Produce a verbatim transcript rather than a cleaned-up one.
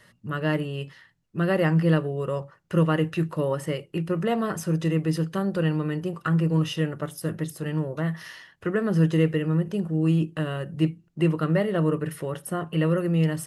magari, magari anche lavoro, provare più cose. Il problema sorgerebbe soltanto nel momento in cui, anche conoscere una perso- persone nuove, eh. Il problema sorgerebbe nel momento in cui eh, de- devo cambiare lavoro per forza, il lavoro che mi viene